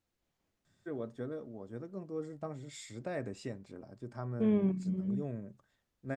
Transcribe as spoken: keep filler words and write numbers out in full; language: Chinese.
是我觉得，我觉得更多是当时时代的限制了，就他们只能嗯嗯用那